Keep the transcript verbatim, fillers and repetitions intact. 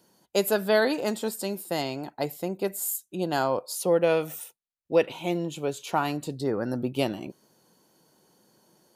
It's a very interesting thing. I think it's, you know, sort of what Hinge was trying to do in the beginning.